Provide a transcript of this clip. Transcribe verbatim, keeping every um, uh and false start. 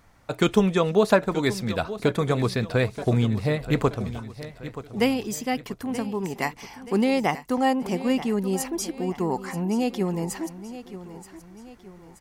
교통정보 살펴보겠습니다. 교통정보센터의 공인혜 리포터입니다. 네, 이 시각 교통정보입니다. 오늘 낮 동안 대구의 기온이 삼십오 도, 강릉의 기온은 삼십 도.